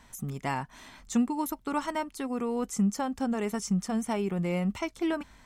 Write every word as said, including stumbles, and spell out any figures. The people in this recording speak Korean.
중부고속도로 하남 쪽으로 진천터널에서 진천 사이로는 팔 킬로미터